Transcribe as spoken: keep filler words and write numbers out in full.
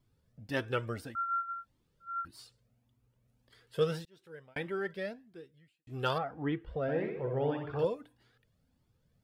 dead numbers that you use. So this is just a reminder again that you should not replay or rolling code